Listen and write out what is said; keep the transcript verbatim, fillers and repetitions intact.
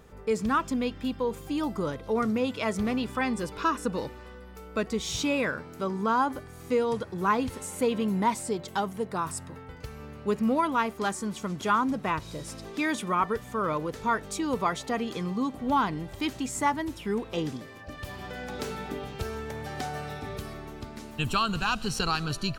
is not to make people feel good or make as many friends as possible, but to share the love-filled, life-saving message of the gospel. With more life lessons from John the Baptist, here's Robert Furrow with part two of our study in Luke one, fifty-seven through eighty. If John the Baptist said, I must decrease